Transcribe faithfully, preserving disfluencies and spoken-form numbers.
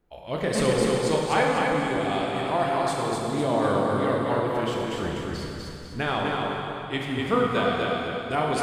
Okay, so so, so I would be, uh, in our households, we are we are artificial trees. Now, now if you heard that, that, that was